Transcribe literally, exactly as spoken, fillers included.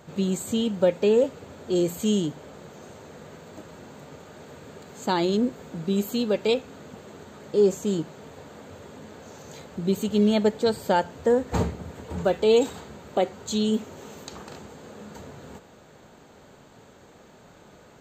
B C बटे ए सी, sine B C बटे ए सी। B C कितनी है बच्चों, सत्त बटे पच्ची,